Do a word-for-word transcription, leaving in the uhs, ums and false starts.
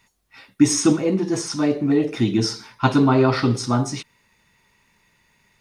Bis zum Ende des Zweiten Weltkrieges hatte Meyer schon zwanzig